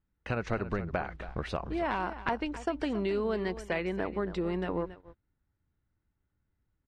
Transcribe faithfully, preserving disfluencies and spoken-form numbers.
kind of try to bring back or something. Yeah, I think something new and exciting that we're doing that we're